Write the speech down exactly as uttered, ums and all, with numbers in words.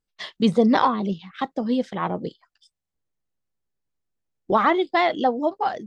بيزنقوا عليها حتى وهي في العربية. وعارف بقى لو هم